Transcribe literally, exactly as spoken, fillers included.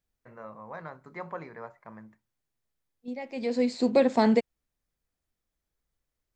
Cuando- bueno, en tu tiempo libre, básicamente. Mira que yo soy súper fan